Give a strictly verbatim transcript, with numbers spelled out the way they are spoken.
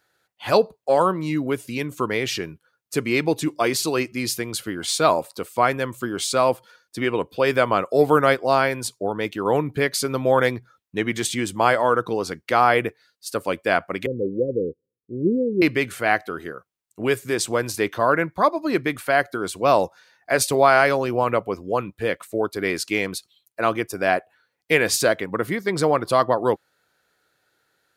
help arm you with the information to be able to isolate these things for yourself, to find them for yourself, to be able to play them on overnight lines or make your own picks in the morning. Maybe just use my article as a guide, stuff like that. But again, the weather, really a big factor here with this Wednesday card, and probably a big factor as well as to why I only wound up with one pick for today's games. And I'll get to that in a second. But a few things I want to talk about real quick.